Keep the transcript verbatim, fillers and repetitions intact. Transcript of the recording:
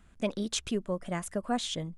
Then each pupil could ask a question.